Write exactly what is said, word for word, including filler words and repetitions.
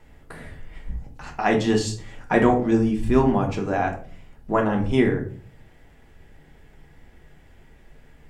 I just, I don't really feel much of that when I'm here.